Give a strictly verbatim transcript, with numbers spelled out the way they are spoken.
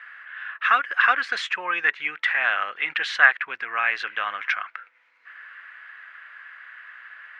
How, do, how does the story that you tell intersect with the rise of Donald Trump?